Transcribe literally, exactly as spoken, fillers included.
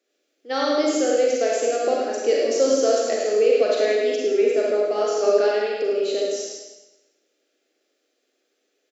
Now, this service by Singapore Casket also serves as a way for charities to raise their profiles while garnering donations.